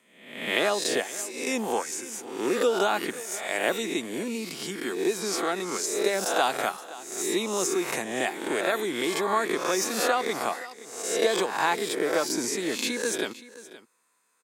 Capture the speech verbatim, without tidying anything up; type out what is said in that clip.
mail checks, invoices, legal documents, and everything you need to keep your business running with Stamps dot com. Seamlessly connect with every major marketplace and shopping cart. Schedule package pickups and see your cheapest and